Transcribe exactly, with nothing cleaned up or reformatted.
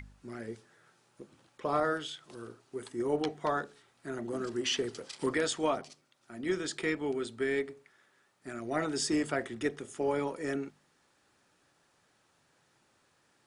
my pliers or with the oval part, and I'm going to reshape it. Well, guess what? I knew this cable was big, and I wanted to see if I could get the foil in